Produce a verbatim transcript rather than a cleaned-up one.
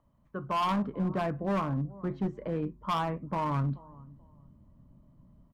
the bond in diboron, which is a pi bond.